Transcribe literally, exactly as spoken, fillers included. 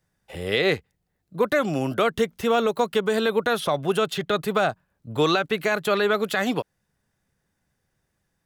ହେ, ଗୋଟେ ମୁଣ୍ଡ ଠିକ୍ ଥିବା ଲୋକ କେବେହେଲେ ଗୋଟେ ସବୁଜ ଛିଟ ଥିବା ଗୋଲାପି କାର୍ ଚଲେଇବାକୁ ଚାହିଁବ?